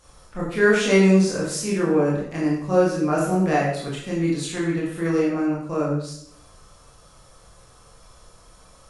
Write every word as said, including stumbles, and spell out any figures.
Procure shavings of cedar wood and enclose in muslin bags which can be distributed freely among the clothes.